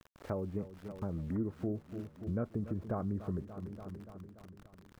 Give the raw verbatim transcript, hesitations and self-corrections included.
intelligent, I'm beautiful. Nothing can stop me from it.